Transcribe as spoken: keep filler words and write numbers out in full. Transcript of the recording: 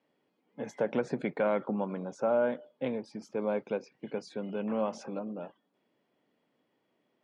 Está clasificada como amenazada en el Sistema de Clasificación de Nueva Zelanda.